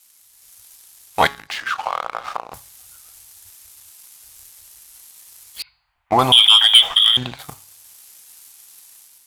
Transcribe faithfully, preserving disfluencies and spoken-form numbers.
Oui, je, je crois, à la fin. Ouais, non, c'est ça.